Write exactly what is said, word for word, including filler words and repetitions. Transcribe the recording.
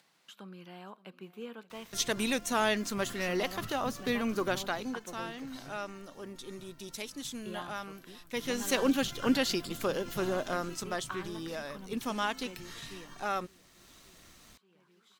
Stabile Zahlen, zum Beispiel in der Lehrkräfteausbildung, sogar steigende Zahlen. Ähm, und in die, die technischen ähm, Fächer ist es sehr unver- unterschiedlich. Für, für, ähm, zum Beispiel die äh, Informatik. Ähm,